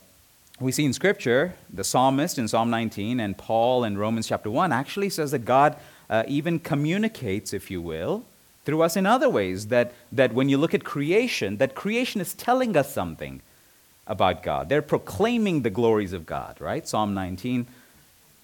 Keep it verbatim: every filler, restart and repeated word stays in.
we see in Scripture, the psalmist in Psalm nineteen and Paul in Romans chapter one actually says that God uh, even communicates, if you will, through us in other ways, that, that when you look at creation, that creation is telling us something about God. They're proclaiming the glories of God, right? Psalm nineteen,